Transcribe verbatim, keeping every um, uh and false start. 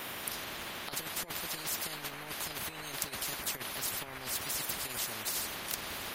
Other properties can be more conveniently captured as formal specifications.